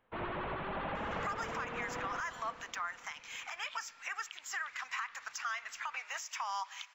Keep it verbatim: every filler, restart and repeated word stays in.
Probably five years ago. I love the darn thing. And it was it was considered compact at the time. It's probably this tall.